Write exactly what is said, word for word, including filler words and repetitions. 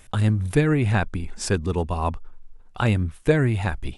"I am very happy," said little Bob. "I am very happy."